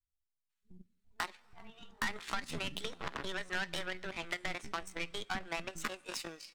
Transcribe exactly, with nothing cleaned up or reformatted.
Unfortunately, he was not able to handle the responsibility or manage his issues.